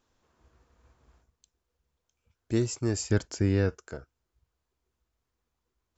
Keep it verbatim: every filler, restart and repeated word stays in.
песня сердцеедка